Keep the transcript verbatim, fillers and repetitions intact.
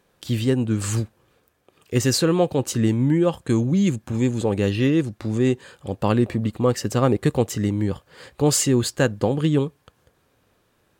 qui viennent de vous. Et c'est seulement quand il est mûr que oui, vous pouvez vous engager, vous pouvez en parler publiquement, et cetera, mais que quand il est mûr. Quand c'est au stade d'embryon,